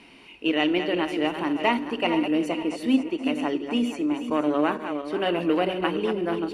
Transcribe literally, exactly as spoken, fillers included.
Y realmente una ciudad fantástica, la influencia jesuítica es altísima en Córdoba, es uno de los lugares más lindos, no